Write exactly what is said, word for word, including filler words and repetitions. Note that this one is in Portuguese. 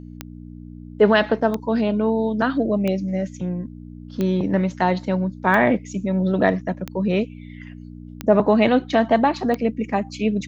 Teve uma época que eu tava correndo na rua mesmo, né? Assim, que na minha cidade tem alguns parques, tem alguns lugares que dá pra correr. Eu tava correndo, eu tinha até baixado aquele aplicativo de